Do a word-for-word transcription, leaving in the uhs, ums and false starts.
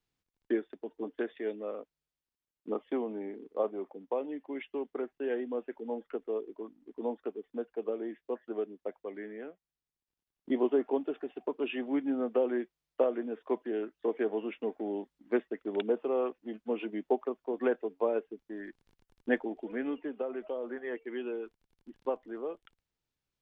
тие се под концесија на на силни авиокомпании кои што пред се ја имаат економската економската сметка дали е исплатлива една таква линија. И во тој контекст се покажи и воиднина дали таа линија Скопје Софија воздушно околу двесте километра или можеби и пократко од лето дваесет и неколку минути, дали таа линија ќе биде исплатлива.